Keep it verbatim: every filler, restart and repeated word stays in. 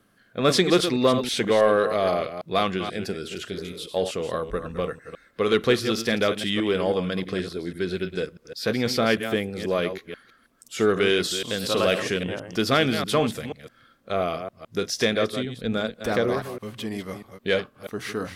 And let's think, let's lump cigar uh, lounges into this, just because it's also our bread and butter. But are there places that stand out to you in all the many places that we visited that, setting aside things like service and selection, design is its own thing, uh, that stand out to you in that category? Of Geneva. Yeah. For sure.